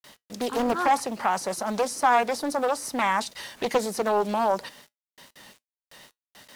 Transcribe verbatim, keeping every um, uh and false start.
be in the pressing process. On this side, this one's a little smashed because it's an old mold.